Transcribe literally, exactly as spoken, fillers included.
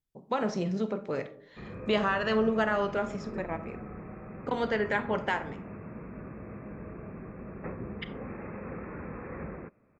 Bueno, sí, es un superpoder. Viajar de un lugar a otro así súper rápido. Como teletransportarme.